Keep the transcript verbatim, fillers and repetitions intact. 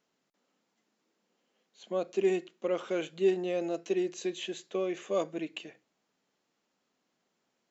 смотреть прохождение на тридцать шестой фабрике